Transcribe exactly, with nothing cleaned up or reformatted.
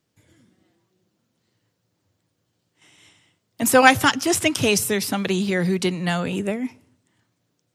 And so I thought, just in case there's somebody here who didn't know either,